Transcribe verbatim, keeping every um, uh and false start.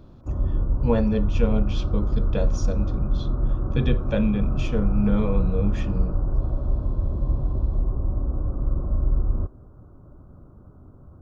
When the judge spoke the death sentence, the defendant showed no emotion.